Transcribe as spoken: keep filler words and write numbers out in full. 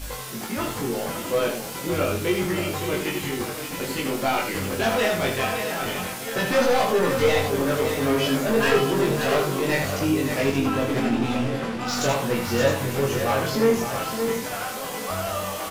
It feels cool, but who knows? Maybe reading too much into a single bout here. But definitely have my dad. It feels a lot more organic than whatever promotions. I mean, I really love N X T and fighting W W E stuff they did before Survivor Series.